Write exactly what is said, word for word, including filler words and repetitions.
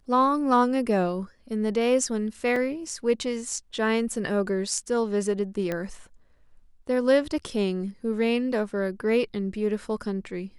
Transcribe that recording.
Long, long ago, in the days when fairies, witches, giants, and ogres still visited the earth, there lived a king who reigned over a great and beautiful country.